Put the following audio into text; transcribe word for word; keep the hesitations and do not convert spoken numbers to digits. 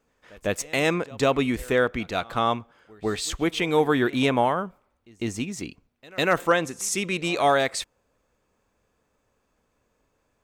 That's m w therapy dot com, where switching over your E M R is easy. And our friends at C B D R X